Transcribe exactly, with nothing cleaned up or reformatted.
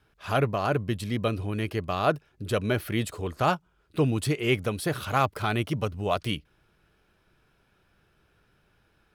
ہر بار بجلی بند ہونے کے بعد جب میں فریج کھولتا تو مجھے ایک دم سے خراب کھانے کی بدبو آتی۔